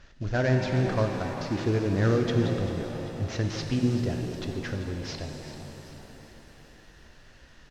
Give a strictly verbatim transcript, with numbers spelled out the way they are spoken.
Without answering Carfax, he fitted an arrow to his bow and sent speeding death to the trembling stag.